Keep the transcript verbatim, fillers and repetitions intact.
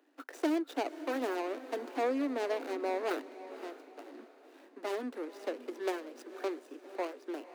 Roxanne chat for an hour and tell your mother I'm all right. Bound to assert his marriage supremacy before his mate.